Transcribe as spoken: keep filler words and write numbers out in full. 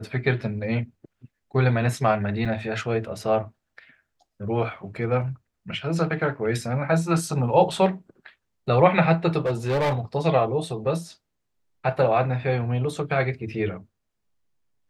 فكرة إن إيه، كل ما نسمع المدينة فيها شوية آثار نروح وكده. مش حاسسها فكرة كويسة. أنا حاسس إن الأقصر لو رحنا حتى تبقى الزيارة مقتصرة على الأقصر بس. حتى لو قعدنا فيها يومين، الأقصر فيها حاجات كتيرة.